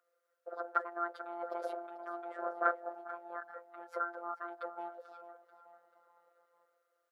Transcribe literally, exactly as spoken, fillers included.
Reprenons l'utilisation du nom du joueur favori italien, Alessandro Valdomelli.